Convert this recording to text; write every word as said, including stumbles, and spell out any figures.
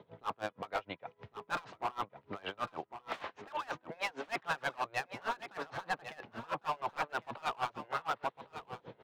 klapę bagażnika. No i do tyłu. Zdejmuję niezwykle wygodnie. Niezwykle wygodnie takie dwa pełnoprawne fotele oraz małe fotele